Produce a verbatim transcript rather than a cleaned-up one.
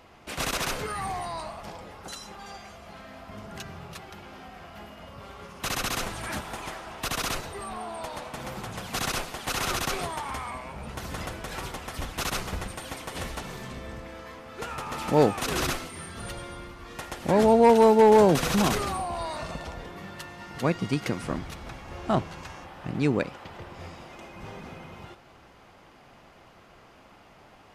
Whoa. Whoa, whoa, whoa, whoa, whoa, whoa, come on. Where did he come from? Oh, a new way.